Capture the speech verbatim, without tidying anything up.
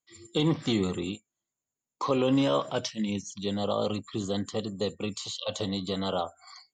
In theory, colonial attorneys general represented the British Attorney General.